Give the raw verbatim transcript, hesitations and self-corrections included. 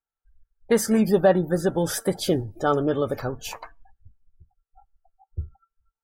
This leaves a very visible stitching down the middle of the couch.